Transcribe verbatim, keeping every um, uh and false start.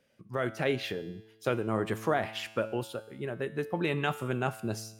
rotation so that Norwich are fresh, but also, you know, there's probably enough of enoughness